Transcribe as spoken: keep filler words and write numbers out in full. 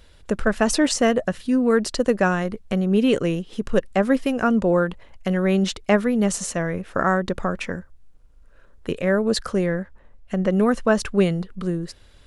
The professor said a few words to the guide, and immediately he put everything on board and arranged every necessary for our departure. The air was clear, and the northwest wind blew